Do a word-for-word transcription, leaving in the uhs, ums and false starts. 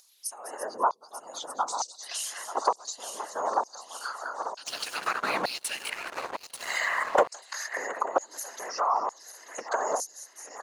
Dlaczego marnujemy jedzenie? No tak, kupujemy za dużo i to jest